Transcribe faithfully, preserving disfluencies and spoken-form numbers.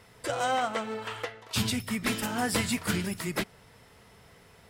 Çiçek gibi tazecik kıymetli bir